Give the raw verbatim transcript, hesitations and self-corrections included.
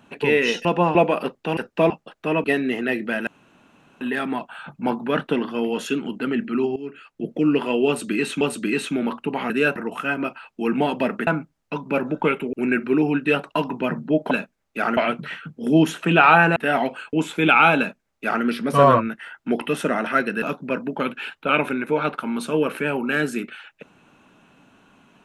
حكايه طلبه طلبه الطلب الطلب الطلب جن هناك بقى، اللي هي م- مقبرة الغواصين قدام البلو هول، وكل غواص باسمه باسمه مكتوب على ديت الرخامة والمقبر بتاعهم. أكبر بقعة، وإن البلو هول ديت أكبر بقعة، يعني بقعة غوص في العالم بتاعه، غوص في العالم، يعني مش اه. مثلا مقتصر على حاجة، ده أكبر بقعة. تعرف إن في واحد كان مصور فيها ونازل